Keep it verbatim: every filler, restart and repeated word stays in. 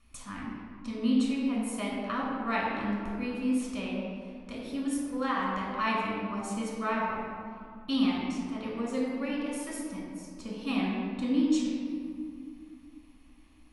time, Dmitri had said outright on the previous day that he was glad that Ivan was his rival, and that it was a great assistance to him, Dmitri.